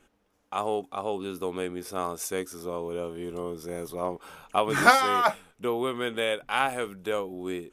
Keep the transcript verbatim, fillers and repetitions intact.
I hope I hope this don't make me sound sexist or whatever, you know what I'm saying? So I'm, I would just say the women that I have dealt with,